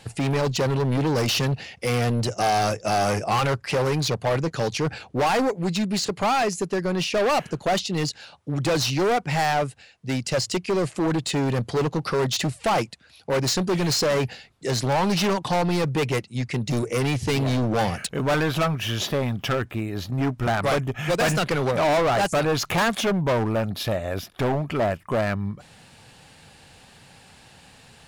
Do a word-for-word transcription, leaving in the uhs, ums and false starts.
female genital mutilation and uh, uh, honor killings are part of the culture. Why would you be surprised that they're going to show up? The question is, does Europe have the testicular fortitude and political courage to fight? Or are they simply going to say, as long as you don't call me a bigot, you can do anything you want? Well, as long as you stay in Turkey is new plan. Right. But, well, that's but, not going to work. All right, that's but as Catherine Boland says, don't let Graham